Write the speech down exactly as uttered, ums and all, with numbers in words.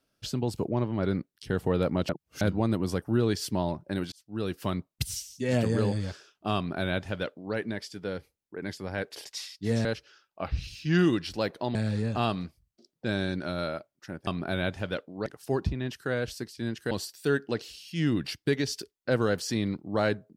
symbols, but one of them I didn't care for that much. I had one that was like really small and it was just really fun. Yeah, yeah, real, yeah, yeah. Um, and I'd have that right next to the right next to the hat. Yeah, a huge like almost. Yeah, yeah. Um, then uh, I'm trying to think, um, and I'd have that right, like a fourteen inch crash, sixteen inch crash, almost third, like huge, biggest ever I've seen ride